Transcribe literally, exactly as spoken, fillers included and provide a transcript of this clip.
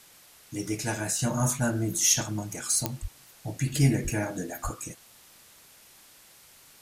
Les déclarations enflammées du charmant garçon ont piqué le cœur de la coquette.